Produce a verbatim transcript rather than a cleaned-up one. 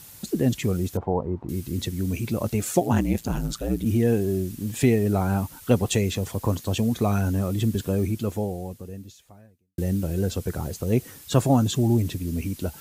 danske journalister får et, et interview med Hitler, og det får han efter, han har skrevet de her øh, ferielejre, reportager fra koncentrationslejrene, og ligesom beskrevet Hitler foråret, hvordan det fejrer igen landet, og alle er så begejstrede, ikke? Så får han et solo-interview med Hitler,